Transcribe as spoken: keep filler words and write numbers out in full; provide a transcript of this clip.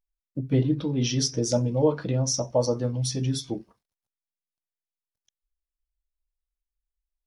O perito legista examinou a criança após a denúncia de estupro